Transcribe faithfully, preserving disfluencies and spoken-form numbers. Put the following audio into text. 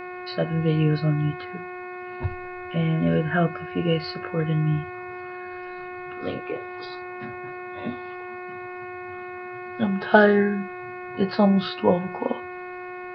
seven videos on YouTube. And it would help if you guys supported me. Link it. I'm tired. It's almost twelve o'clock.